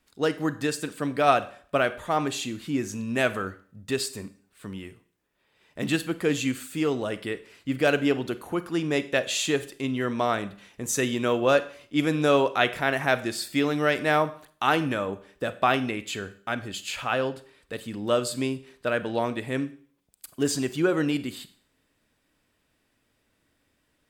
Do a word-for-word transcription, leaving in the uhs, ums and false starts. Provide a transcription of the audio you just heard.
like we're distant from God, but I promise you, he is never distant from you. And just because you feel like it, you've got to be able to quickly make that shift in your mind and say, you know what? Even though I kind of have this feeling right now, I know that by nature, I'm his child, that he loves me, that I belong to him. Listen, if you ever need to...